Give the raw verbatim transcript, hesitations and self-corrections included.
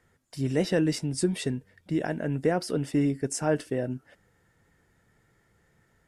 Die lächerlichen Sümmchen, die an Erwerbsunfähige gezahlt werden.